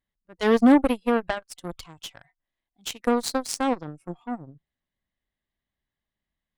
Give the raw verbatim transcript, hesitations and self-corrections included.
but there is nobody hereabouts to attach her, and she goes so seldom from home.